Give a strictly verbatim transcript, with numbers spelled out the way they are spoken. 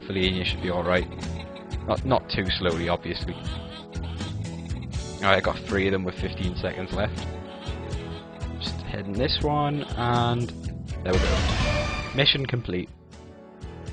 Hopefully you should be alright. Not, not too slowly, obviously. Alright, I got three of them with fifteen seconds left. Just heading this one, and there we go. Mission complete.